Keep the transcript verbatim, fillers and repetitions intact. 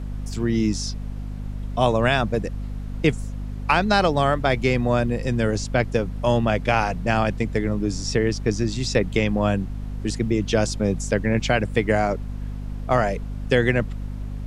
threes all around. But if I'm not alarmed by game one in the respect of, oh my God, now I think they're going to lose the series. Because as you said, game one, there's going to be adjustments. They're going to try to figure out, all right, they're going to